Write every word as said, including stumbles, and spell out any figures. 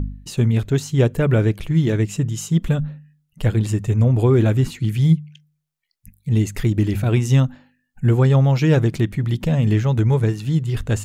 Ils se mirent aussi à table avec lui et avec ses disciples, car ils étaient nombreux et l'avaient suivi. Les scribes et les pharisiens, le voyant manger avec les publicains et les gens de mauvaise vie, dirent à